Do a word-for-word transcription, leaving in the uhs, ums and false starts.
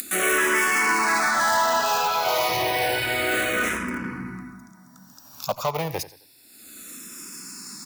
अब खबरें।